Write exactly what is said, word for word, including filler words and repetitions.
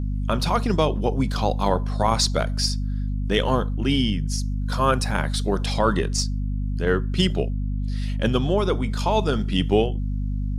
I'm talking about what we call our prospects. They aren't leads, contacts, or targets. They're people. And the more that we call them people,